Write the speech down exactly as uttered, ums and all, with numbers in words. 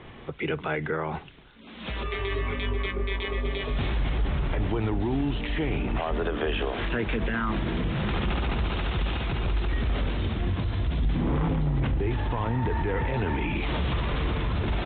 got beat up by a girl. And when the rules change... Positive visual. Take it down. They find that their enemy